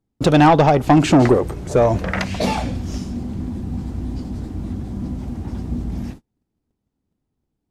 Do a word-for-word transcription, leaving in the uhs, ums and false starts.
of an aldehyde functional group. So